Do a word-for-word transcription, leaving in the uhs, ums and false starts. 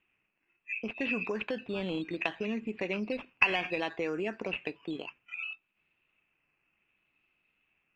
Este supuesto tiene implicaciones diferentes a las de la teoría prospectiva.